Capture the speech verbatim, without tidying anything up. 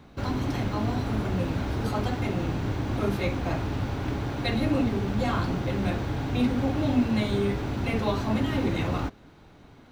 ต้องเข้าใจป่าวว่าคนคนหนึ่งคือเขาจะเป็น perfect แบบเป็นให้มึงทุกอย่างเป็นแบบมีทุกๆมุมในในตัวเขาไม่ได้อยู่แล้วอะ